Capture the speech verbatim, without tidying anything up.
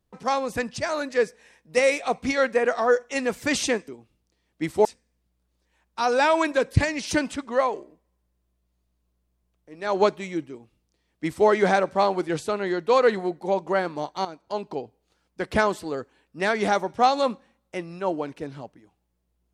problems and challenges, they appear that are inefficient before allowing the tension to grow. And now what do you do? Before you had a problem with your son or your daughter, you will call grandma, aunt, uncle, the counselor. Now you have a problem and no one can help you.